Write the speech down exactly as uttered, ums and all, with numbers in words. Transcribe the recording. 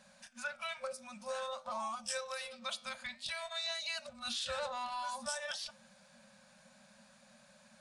Закрой басмутло, делаем то, что хочу, я еду на шоу. Знаешь,